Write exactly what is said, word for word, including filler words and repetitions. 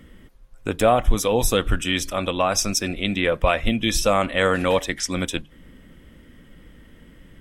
The Dart was also produced under license in India by Hindustan Aeronautics Limited.